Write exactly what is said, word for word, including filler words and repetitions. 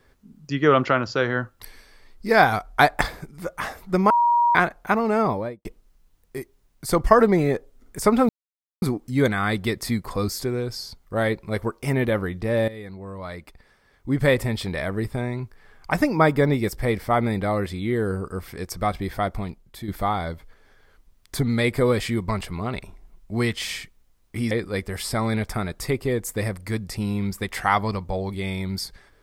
Do you get what I'm trying to say here? Yeah, I the, the I, I don't know. Like, it, so part of me, sometimes you and I get too close to this, right? Like, we're in it every day, and we're like, we pay attention to everything. I think Mike Gundy gets paid five million dollars a year, or it's about to be five point two five, to make O S U a bunch of money, which he's like, they're selling a ton of tickets. They have good teams. They travel to bowl games.